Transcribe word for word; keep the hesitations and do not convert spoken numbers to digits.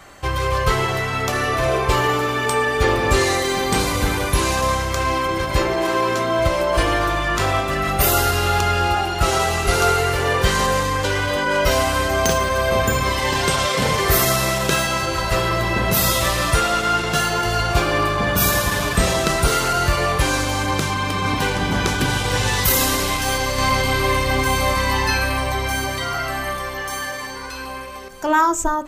Kelas satu